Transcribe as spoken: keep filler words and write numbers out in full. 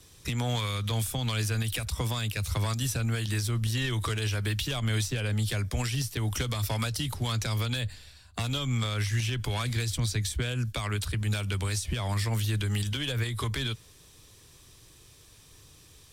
d'enfants dans les années quatre-vingts et quatre-vingt-dix à Noailles-les-Aubiers, au collège Abbé Pierre, mais aussi à l'Amicale Pongiste et au club informatique où intervenait un homme jugé pour agression sexuelle par le tribunal de Bressuire en janvier deux mille deux. Il avait écopé de